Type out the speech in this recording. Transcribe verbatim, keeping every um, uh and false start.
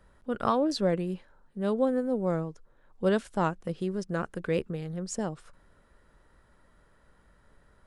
When all was ready, no one in the world would have thought that he was not the great man himself.